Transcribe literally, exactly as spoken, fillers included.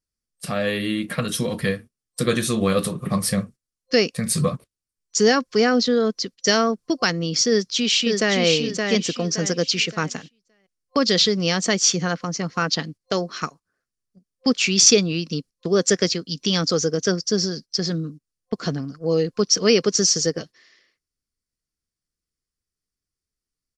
才看得出 OK，这个就是我要走的方向，对，这样子吧。只要不要就是说，就只要不管你是继续在电子工程这个继续发展，或者是你要在其他的方向发展都好，不局限于你读了这个就一定要做这个，这这是这是不可能的，我不我也不支持这个。